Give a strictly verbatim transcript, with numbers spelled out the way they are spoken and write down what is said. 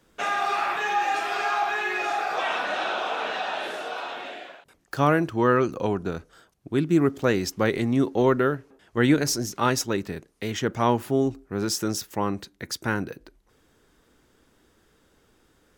Current world order will be replaced by a new order where U S is isolated, Asia powerful, resistance front expanded.